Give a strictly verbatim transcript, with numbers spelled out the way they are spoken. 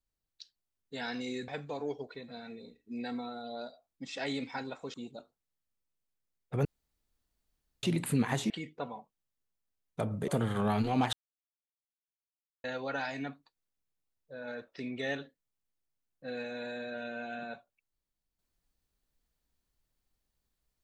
يعني بحب اروحه كده يعني، انما مش اي محل اخش فيه لا. طب انت ماشي ليك في المحاشي؟ اكيد طبعا. طب اكتر نوع محشي؟ آه، ورق عنب، آه، بتنجال، آه،